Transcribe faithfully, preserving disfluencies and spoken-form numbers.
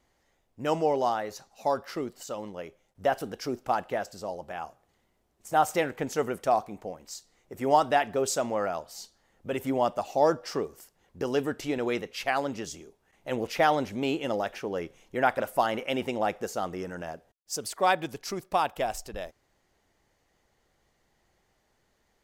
No more lies, hard truths only. That's what the Truth Podcast is all about. It's not standard conservative talking points. If you want that, go somewhere else. But if you want the hard truth delivered to you in a way that challenges you and will challenge me intellectually, you're not going to find anything like this on the internet. Subscribe to the Truth Podcast today.